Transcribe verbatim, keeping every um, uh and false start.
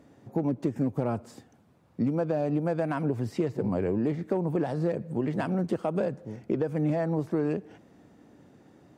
حكومة تكنوقراط. لماذا لماذا نعملوا في السياسة؟ وليش يكونوا في الأحزاب؟ وليش نعملوا انتخابات إذا في النهاية نوصلوا